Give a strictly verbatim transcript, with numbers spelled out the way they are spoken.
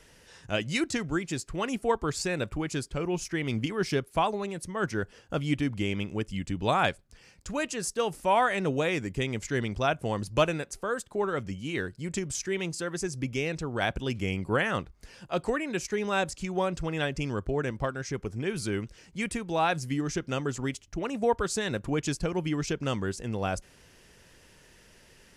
Uh, YouTube reaches twenty-four percent of Twitch's total streaming viewership following its merger of YouTube Gaming with YouTube Live. Twitch is still far and away the king of streaming platforms, but in its first quarter of the year, YouTube's streaming services began to rapidly gain ground. According to Streamlabs' Q one twenty nineteen report in partnership with Newzoo, YouTube Live's viewership numbers reached twenty-four percent of Twitch's total viewership numbers in the last